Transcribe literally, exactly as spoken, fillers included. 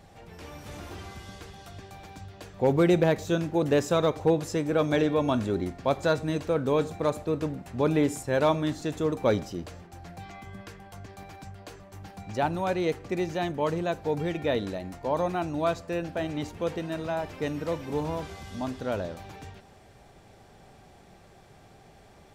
Covid vaccine को देशर खूब शीघ्र मिलिबो मंजूरी पचास निहित डोज प्रस्तुत बोली सेरम इंस्टीट्यूट कहिछि। जनवरी एकतीस जाए बढ़िला कोविड गाइडलाइन कोरोना नुआ स्ट्रेन पर निष्पत्ति नेला केंद्र गृह मंत्रालय।